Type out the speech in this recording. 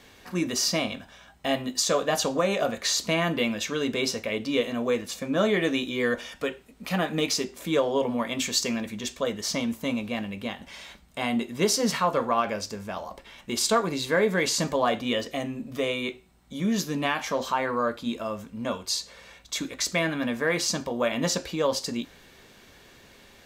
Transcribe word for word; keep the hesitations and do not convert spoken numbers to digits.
the same. And so that's a way of expanding this really basic idea in a way that's familiar to the ear, but kind of makes it feel a little more interesting than if you just played the same thing again and again. And this is how the ragas develop. They start with these very, very simple ideas, and they use the natural hierarchy of notes to expand them in a very simple way. And this appeals to the